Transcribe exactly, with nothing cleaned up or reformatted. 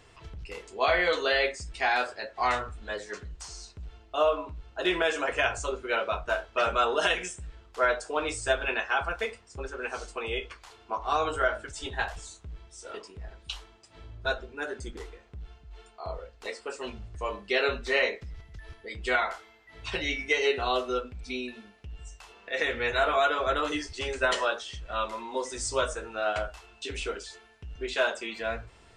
Okay, what are your legs, calves, and arm measurements? Um, I didn't measure my calves, totally forgot about that. But my legs were at twenty-seven and a half, I think. twenty-seven and a half or twenty-eight. My arms were at fifteen halves. So fifteen halves. Nothing, nothing too big yet. Alright, next question from, from Get 'em Jay. Big John. How do you get in all the jeans? Hey man, I don't, I don't, I don't use jeans that much. Um, I'm mostly sweats and uh, gym shorts. Big shout out to you, John.